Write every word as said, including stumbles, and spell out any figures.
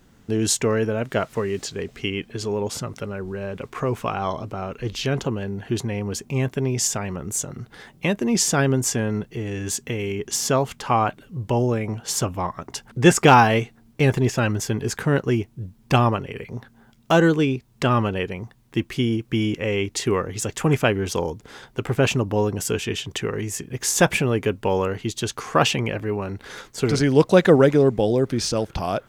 News story that I've got for you today, Pete, is a little something I read, a profile about a gentleman whose name was Anthony Simonson. Anthony Simonson is a self-taught bowling savant. This guy, Anthony Simonson, is currently dominating, utterly dominating the P B A Tour. He's like twenty-five years old, the Professional Bowling Association Tour. He's an exceptionally good bowler. He's just crushing everyone. Sort Does of, he look like a regular bowler if he's self-taught?